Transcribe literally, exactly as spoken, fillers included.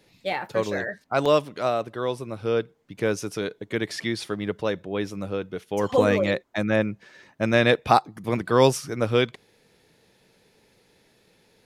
Yeah, for totally. Sure. I love uh, the Girls in the Hood because it's a, a good excuse for me to play Boys in the Hood before totally. playing it, and then and then it pop when the Girls in the Hood